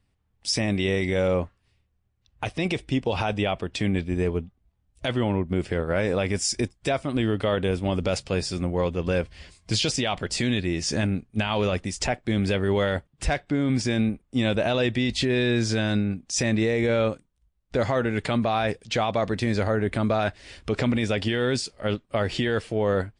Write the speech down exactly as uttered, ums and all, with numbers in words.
San Diego. I think if people had the opportunity, they would, everyone would move here, right? Like it's, it's definitely regarded as one of the best places in the world to live. There's just the opportunities. And now with like these tech booms everywhere, tech booms in, you know, the L A beaches and San Diego, they're harder to come by. Job opportunities are harder to come by, but companies like yours are, are here for